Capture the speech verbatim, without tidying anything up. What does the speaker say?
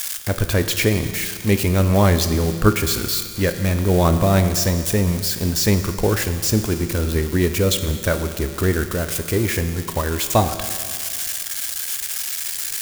Appetites change, making unwise the old purchases, yet men go on buying the same things in the same proportion simply because a readjustment that would give greater gratification requires thought.